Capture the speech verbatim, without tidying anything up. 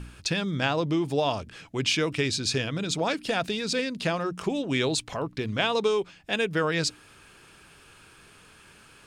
Tim Malibu vlog, which showcases him and his wife Kathy as they encounter cool wheels parked in Malibu and at various